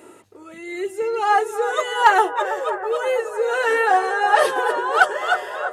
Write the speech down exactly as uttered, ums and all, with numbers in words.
我一十八岁了，我一岁了。